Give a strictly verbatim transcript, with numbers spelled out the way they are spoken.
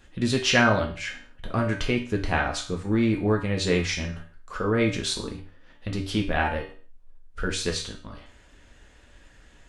It is a challenge to undertake the task of reorganization courageously and to keep at it persistently.